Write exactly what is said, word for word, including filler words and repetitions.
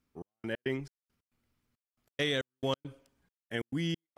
Ron Eddings. Hey, everyone. And we